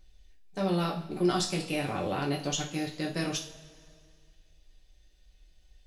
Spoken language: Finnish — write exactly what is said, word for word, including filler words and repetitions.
tavallaan niin kuin askel kerrallaan, että osakeyhtiön perustaminen